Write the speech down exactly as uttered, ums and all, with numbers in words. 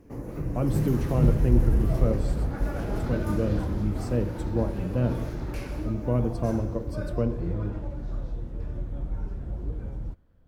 I'm still trying to think of the first twenty words that you've said to write them down. And by the time I got to twenty, I